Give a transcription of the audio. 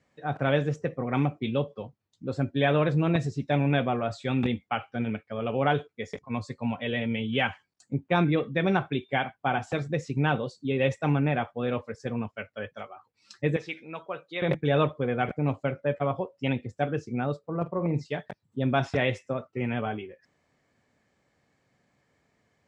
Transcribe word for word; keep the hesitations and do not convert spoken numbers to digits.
A través de este programa piloto, los empleadores no necesitan una evaluación de impacto en el mercado laboral, que se conoce como L M I A. En cambio, deben aplicar para ser designados y de esta manera poder ofrecer una oferta de trabajo. Es decir, no cualquier empleador puede darte una oferta de trabajo, tienen que estar designados por la provincia y en base a esto tiene validez.